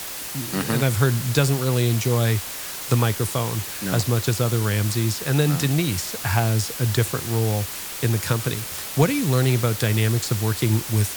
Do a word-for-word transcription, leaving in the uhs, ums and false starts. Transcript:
mm-hmm. and I've heard doesn't really enjoy the microphone no. as much as other Ramseys. And then no. Denise has a different role in the company. What are you learning about dynamics of working with